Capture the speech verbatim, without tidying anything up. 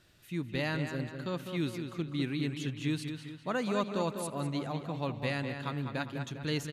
Few bans and curfews could be reintroduced. What are your thoughts on the alcohol ban coming back into place?